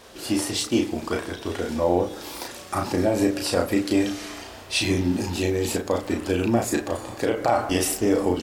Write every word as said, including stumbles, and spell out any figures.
Și se știe cu încărcătură nouă, antrenează piața veche și în, în genere se poate dărâma, se poate crăpa. Este o